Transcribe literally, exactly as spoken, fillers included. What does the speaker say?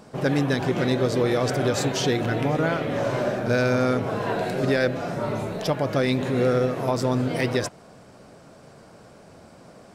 De mindenképpen igazolja azt, hogy a szükség megvan rá. Ugye csapataink azon egyeztetnek,